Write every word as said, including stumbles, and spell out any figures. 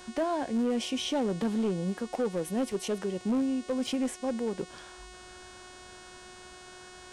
Да, не ощущала давления никакого. Знаете, вот сейчас говорят, мы получили свободу.